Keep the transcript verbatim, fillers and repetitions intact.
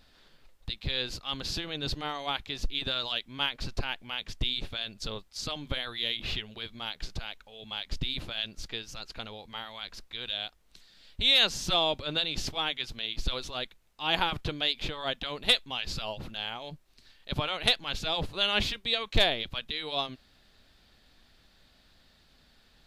Because I'm assuming this Marowak is either like max attack, max defense, or some variation with max attack or max defense, because that's kind of what Marowak's good at. He has sub, and then he swaggers me, so it's like, I have to make sure I don't hit myself now. If I don't hit myself, then I should be okay. If I do, um...